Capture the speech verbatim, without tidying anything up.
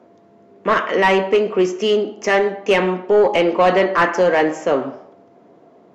Mak Lai Peng Christine Gan Thiam Poh and Gordon Arthur Ransome